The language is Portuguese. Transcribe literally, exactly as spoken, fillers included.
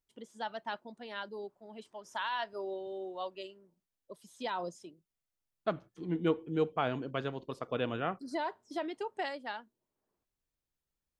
precisava estar acompanhado com o responsável ou alguém oficial, assim. Ah, meu, meu pai, meu pai já voltou pra Saquarema já? Já, já meteu o pé, já.